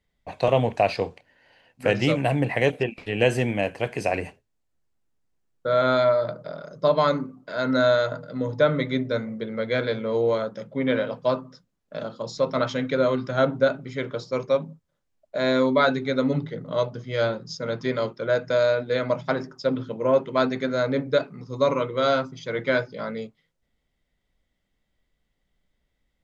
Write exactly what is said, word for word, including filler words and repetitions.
محترم وبتاع شغل. فدي من بالظبط. اهم الحاجات اللي لازم تركز عليها. فطبعا أنا مهتم جدا بالمجال اللي هو تكوين العلاقات، آه، خاصة عشان كده قلت هبدأ بشركة ستارت اب. آه، وبعد كده ممكن أقضي فيها سنتين أو ثلاثة اللي هي مرحلة اكتساب الخبرات، وبعد كده نبدأ نتدرج بقى في الشركات يعني.